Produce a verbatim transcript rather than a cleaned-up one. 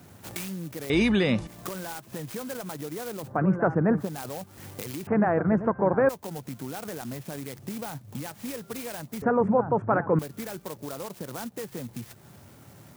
Increíble. Con la abstención de la mayoría de los panistas en el Senado, eligen a Ernesto Cordero como titular de la mesa directiva. Y así el P R I garantiza los votos para convertir al procurador Cervantes en fiscal.